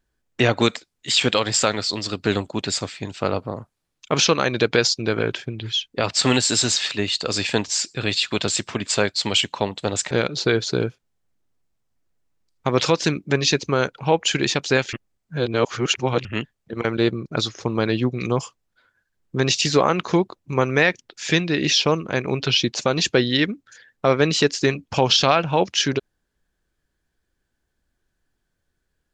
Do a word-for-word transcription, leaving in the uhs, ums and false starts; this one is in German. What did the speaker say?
Ja gut, ich würde auch nicht sagen, dass unsere Bildung gut ist auf jeden Fall, aber Aber schon eine der besten der Welt, finde ich. ja, zumindest ist es Pflicht. Also ich finde es richtig gut, dass die Polizei zum Beispiel kommt, wenn das kein... Ja, safe, safe. Aber trotzdem, wenn ich jetzt mal Hauptschule, ich habe sehr viel äh, in der Hauptschule halt Mhm. in meinem Leben, also von meiner Jugend noch. Wenn ich die so angucke, man merkt, finde ich schon einen Unterschied. Zwar nicht bei jedem, aber wenn ich jetzt den pauschal Hauptschüler